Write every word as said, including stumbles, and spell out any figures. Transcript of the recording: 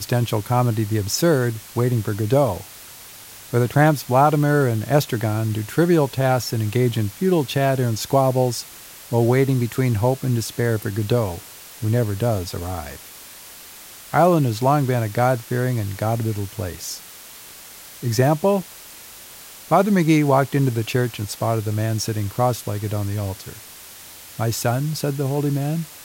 existential comedy The Absurd, Waiting for Godot, where the tramps Vladimir and Estragon do trivial tasks and engage in futile chatter and squabbles while waiting between hope and despair for Godot, who never does arrive. Ireland has long been a God-fearing and God-riddled place. Example? Father McGee walked into the church and spotted the man sitting cross-legged on the altar. "My son," said the holy man,